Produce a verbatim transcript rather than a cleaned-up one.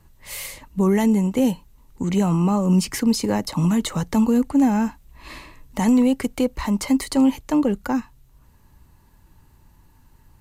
몰랐는데 우리 엄마 음식 솜씨가 정말 좋았던 거였구나. 난 왜 그때 반찬 투정을 했던 걸까?